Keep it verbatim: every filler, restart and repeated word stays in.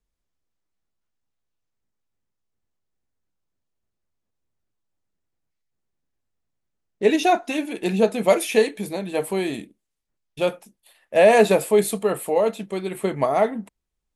Ele já teve, ele já teve vários shapes, né? Ele já foi, já, é, já foi super forte, depois ele foi magro,